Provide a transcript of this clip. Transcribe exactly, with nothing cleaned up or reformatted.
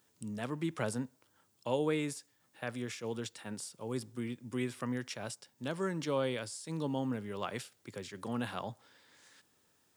Never be present. Always have your shoulders tense. Always breathe, breathe from your chest. Never enjoy a single moment of your life because you're going to hell.